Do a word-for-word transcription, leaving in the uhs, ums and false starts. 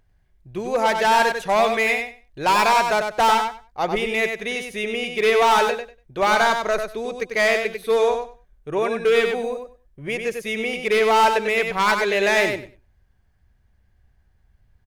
दू हजार छह में लारा दत्ता अभिनेत्री सिमी ग्रेवाल द्वारा प्रस्तुत कयल शो रोंडेवू विद सिमी ग्रेवाल में भाग लेलनि।